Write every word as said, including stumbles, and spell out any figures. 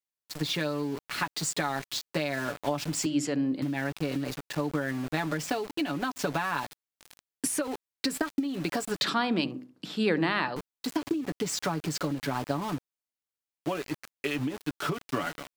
So the show had to start their autumn season in America in late October and November. So, you know, not so bad. So does that mean, because of the timing here now, does that mean that this strike is going to drag on? Well, it, it means it could drag on.